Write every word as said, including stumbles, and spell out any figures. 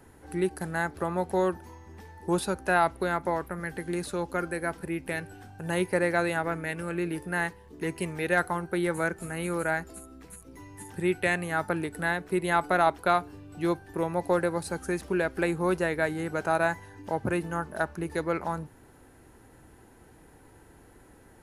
Click करना है। Promo code हो सकता है आपको यहाँ पर ऑटोमेटिकली शो कर देगा फ्री टेन, नहीं करेगा तो यहाँ पर मैन्युअली लिखना है, लेकिन मेरे अकाउंट पर ये वर्क नहीं हो रहा है। फ्री टेन यहाँ पर लिखना है, फिर यहाँ पर आपका जो प्रोमो कोड है वो सक्सेसफुल अप्लाई हो जाएगा, यही बता रहा है। Offer is not applicable on